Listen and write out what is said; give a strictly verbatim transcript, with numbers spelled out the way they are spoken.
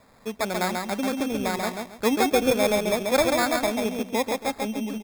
பண்ணலாம். அது மட்டும் இல்லாம ரொம்ப பெரிய வேலையில குறைவான டைம் எடுத்து போக்கஸா செஞ்சு